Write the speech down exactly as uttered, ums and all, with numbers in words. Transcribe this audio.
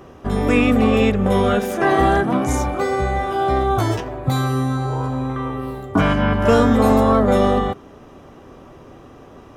We need more friends. The moral